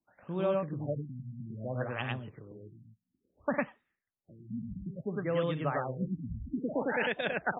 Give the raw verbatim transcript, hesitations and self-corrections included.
Who else is Desert Island related? Gilligan's Island.